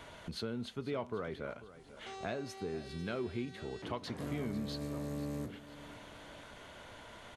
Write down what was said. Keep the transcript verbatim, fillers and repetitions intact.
Concerns for the operator, as there's no heat or toxic fumes.